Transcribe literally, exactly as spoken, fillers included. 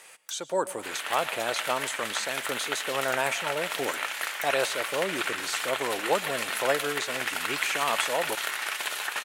Support for this podcast comes from San Francisco International Airport. At S F O, you can discover award-winning flavors and unique shops all before